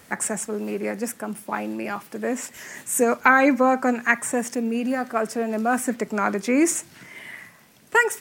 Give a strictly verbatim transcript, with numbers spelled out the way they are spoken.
Accessible Media. Just come find me after this. So I work on access to media, culture, and immersive technologies. Thanks.